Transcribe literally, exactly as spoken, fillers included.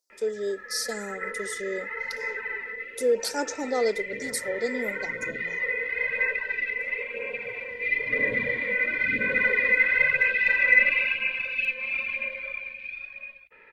就是像就是就是他创造了整个地球的那种感觉吗？